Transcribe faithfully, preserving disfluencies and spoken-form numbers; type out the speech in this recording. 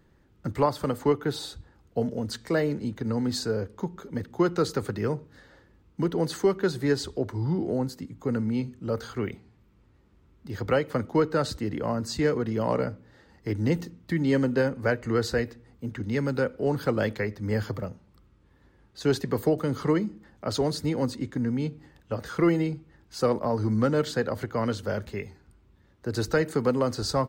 In plaas van 'n fokus om ons klein ekonomiese koek met kwotas te verdeel, moet ons fokus wees op hoe ons die ekonomie laat groei. Die gebruik van kwotas deur die A N C oor die jare het net toenemende werkloosheid en toenemende ongelykheid meegebring. Soos die bevolking groei, as ons nie ons ekonomie laat groei nie, sal al hoe minder Suid-Afrikaners werk hê. Dit is tyd vir Binnelandse Sake